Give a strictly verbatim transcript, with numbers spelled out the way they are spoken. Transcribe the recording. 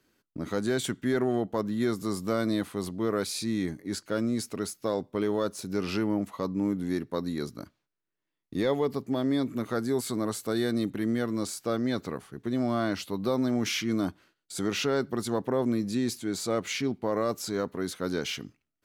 Находясь у первого подъезда здания эф эс бэ России, из канистры стал поливать содержимым входную дверь подъезда. Я в этот момент находился на расстоянии примерно ста метров и, понимая, что данный мужчина совершает противоправные действия, сообщил по рации о происходящем.